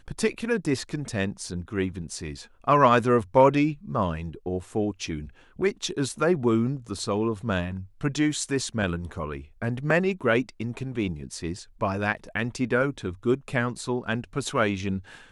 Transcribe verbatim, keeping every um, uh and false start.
Particular discontents and grievances are either of body, mind, or fortune, which, as they wound the soul of man, produce this melancholy, and many great inconveniences, by that antidote of good counsel and persuasion,